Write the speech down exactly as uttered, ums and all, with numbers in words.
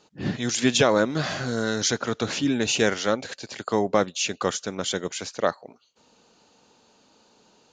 Już wiedziałem, że krotochwilny sierżant chce tylko ubawić się kosztem naszego przestrachu.